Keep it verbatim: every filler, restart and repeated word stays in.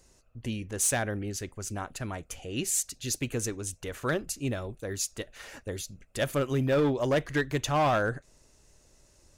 the the Saturn music was not to my taste, just because it was different. You know, there's de- there's definitely no electric guitar.